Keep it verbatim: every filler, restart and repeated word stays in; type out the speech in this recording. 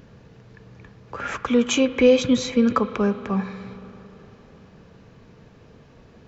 включи песню свинка пеппа